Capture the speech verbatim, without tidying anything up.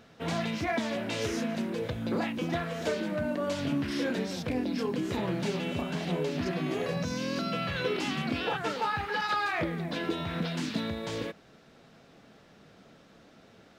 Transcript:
Let's dance, the revolution is scheduled for your final dance. What's the bottom line?